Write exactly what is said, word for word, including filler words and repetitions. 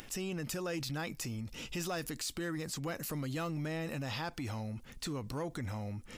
Until age nineteen, his life experience went from a young man in a happy home to a broken home,